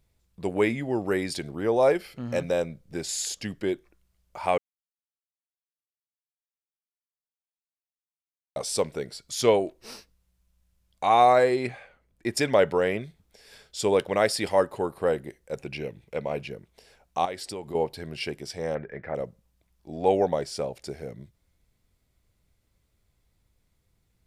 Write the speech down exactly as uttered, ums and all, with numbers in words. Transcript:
the way you were raised in real life, mm-hmm. and then this stupid how uh, some things. So I, it's in my brain. So like when I see Hardcore Craig at the gym, at my gym, I still go up to him and shake his hand and kind of lower myself to him.